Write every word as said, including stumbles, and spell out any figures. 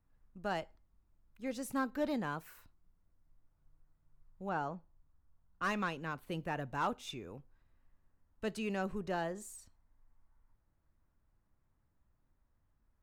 but you're just not good enough. Well, I might not think that about you, but do you know who does?